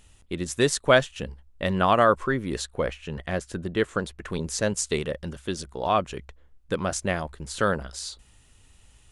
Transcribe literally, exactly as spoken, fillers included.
It is this question, and not our previous question as to the difference between sense data and the physical object, that must now concern us.